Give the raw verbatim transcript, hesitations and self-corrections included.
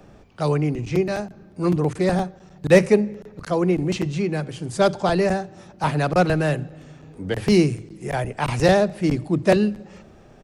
قوانين تجينا ننظروا فيها، لكن القوانين مش تجينا باش نصادقوا عليها. احنا برلمان فيه يعني احزاب، فيه كتل،